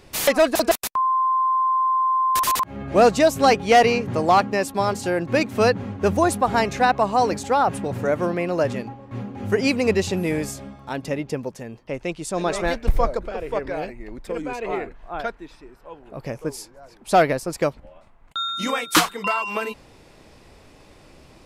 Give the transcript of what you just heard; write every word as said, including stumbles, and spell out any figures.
Well, just like Yeti, the Loch Ness Monster, and Bigfoot, the voice behind Trapaholics Drops will forever remain a legend. For Evening Edition News, I'm Teddy Templeton. Hey, thank you so much, man. Get the fuck up out of here, man. We told you it's over. Cut this shit. It's over. Okay, let's. Sorry, guys. Let's go. You ain't talking about money.